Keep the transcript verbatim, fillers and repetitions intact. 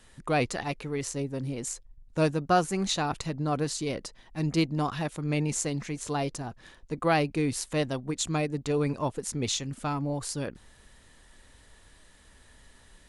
greater accuracy than his, though the buzzing shaft had not as yet, and did not have for many centuries later, the grey goose feather which made the doing of its mission far more certain.